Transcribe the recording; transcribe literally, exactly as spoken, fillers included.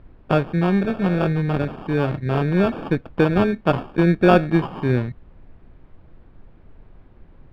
Els nombres en la numeració de Memler s'estenen per simple addició.